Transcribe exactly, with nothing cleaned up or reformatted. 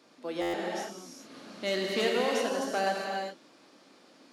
apoyarnos. El fierro se les paga